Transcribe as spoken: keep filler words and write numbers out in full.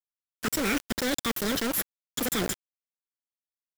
After that, he created the entrance to the tent.